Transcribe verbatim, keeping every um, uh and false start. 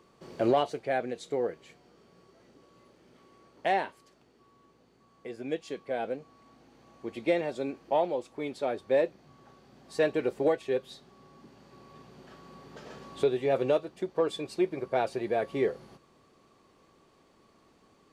and lots of cabinet storage. Aft is the midship cabin, which again has an almost queen-size bed centered athwartships, so that you have another two-person sleeping capacity back here.